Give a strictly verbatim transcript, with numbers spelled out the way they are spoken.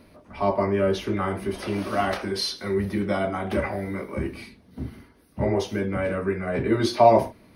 hop on the ice for nine fifteen practice, and we do that, and I'd get home at like almost midnight every night. It was tough.